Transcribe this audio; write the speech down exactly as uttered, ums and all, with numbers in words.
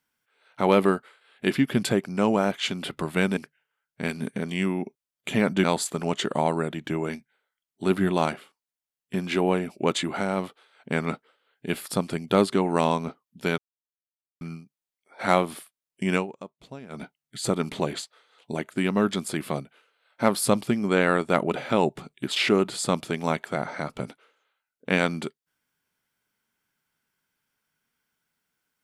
However, if you can take no action to prevent it, and, and you can't do else than what you're already doing, live your life. Enjoy what you have, and if something does go wrong, then have, you know, a plan set in place, like the emergency fund. Have something there that would help should something like that happen. And